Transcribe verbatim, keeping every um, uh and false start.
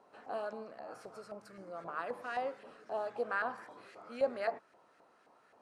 ähm, sozusagen zum Normalfall äh, gemacht. Hier merkt